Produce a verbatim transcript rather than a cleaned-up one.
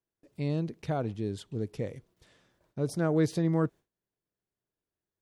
and cottages with a K. Let's not waste any more